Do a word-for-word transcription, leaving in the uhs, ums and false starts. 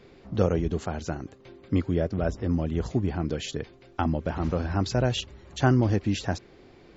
دارای دو فرزند. میگوید وضع مالی خوبی هم داشته، اما به همراه همسرش چند ماه پیش تصمیم